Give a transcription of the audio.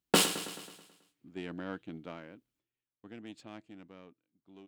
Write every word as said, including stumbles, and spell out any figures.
the American diet. We're going to be talking about gluten.